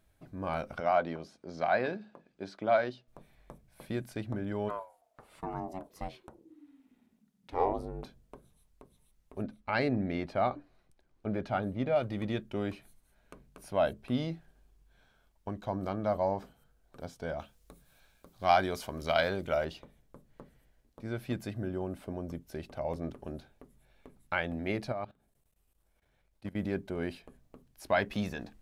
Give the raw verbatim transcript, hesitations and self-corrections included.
mal Radius Seil ist gleich vierzig Millionen fünfundsiebzigtausend und ein Meter. Und wir teilen wieder, dividiert durch zwei Pi und kommen dann darauf, dass der Radius vom Seil gleich diese vierzig Millionen fünfundsiebzigtausend und ein Meter dividiert durch zwei Pi sind.